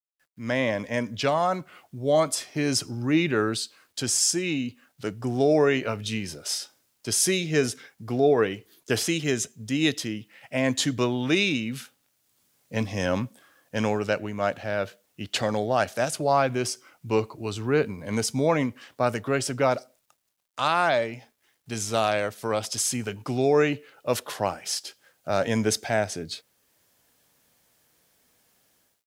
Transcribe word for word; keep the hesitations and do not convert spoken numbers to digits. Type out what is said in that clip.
man. And John wants his readers to see the glory of Jesus, to see his glory, to see his deity, and to believe in him in order that we might have eternal life. That's why this book was written. And this morning, by the grace of God, I desire for us to see the glory of Christ uh, in this passage.